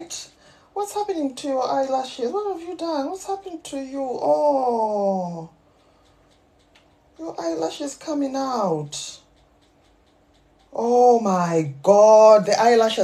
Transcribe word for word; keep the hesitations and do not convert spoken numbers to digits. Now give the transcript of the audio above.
What's happening to your eyelashes? What have you done? What's happened to you? Oh, your eyelashes coming out. Oh my God, the eyelashes